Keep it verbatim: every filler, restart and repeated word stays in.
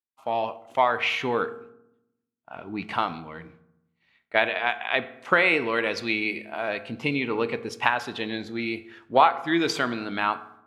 far, far short uh, we come, Lord. God, I, I pray, Lord, as we uh, continue to look at this passage and as we walk through the Sermon on the Mount,